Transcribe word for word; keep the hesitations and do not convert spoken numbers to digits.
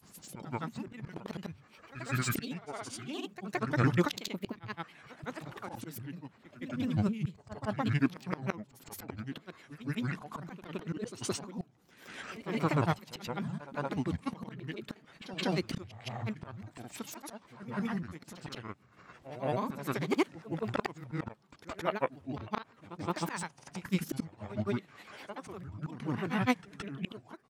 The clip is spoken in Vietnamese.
Ủa?